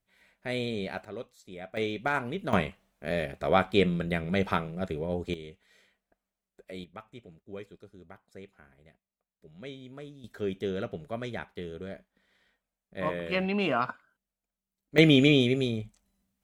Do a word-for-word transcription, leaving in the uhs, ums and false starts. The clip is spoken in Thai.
ให้อรรถรสเสียไปบ้างนิดหน่อยเออแต่ว่าเกมมันยังไม่พังก็ถือว่าโอเคไอ้บั๊กที่ผมกลัวที่สุดก็คือบั๊กเซฟหายเนี่ยผมไม่ไม่เคยเจอแล้วผมก็ไม่อยากเจอด้วยเออเกมนี้มีเหรอไม่มีไม่มีไม่มี